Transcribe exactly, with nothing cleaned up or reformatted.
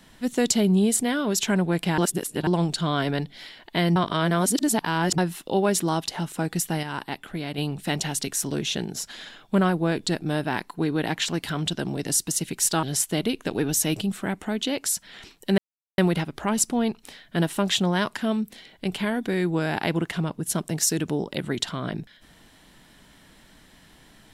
For thirteen years now, I was trying to work out that's a long time, and and I've always loved how focused they are at creating fantastic solutions. When I worked at Mirvac, we would actually come to them with a specific style and aesthetic that we were seeking for our projects, and then we'd have a price point and a functional outcome, and Caribou were able to come up with something suitable every time.